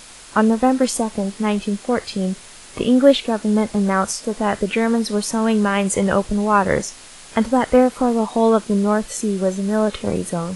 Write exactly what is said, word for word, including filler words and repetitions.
On November second, nineteen fourteen, the English government announced that the Germans were sowing mines in open waters, and that therefore the whole of the North Sea was a military zone.